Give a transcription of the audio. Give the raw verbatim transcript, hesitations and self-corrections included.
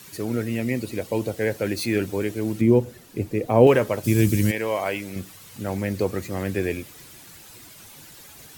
según los lineamientos y las pautas que había establecido el Poder Ejecutivo, este, ahora a partir del primero hay un, un aumento aproximadamente del